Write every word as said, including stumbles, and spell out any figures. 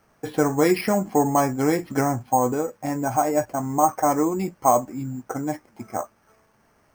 Reservation for my great-grandfather and I at a macaroni pub in Connecticut.